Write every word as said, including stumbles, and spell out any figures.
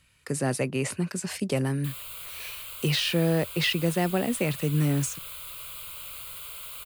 köze az egésznek, az a figyelem. És, és igazából ezért egy nagyon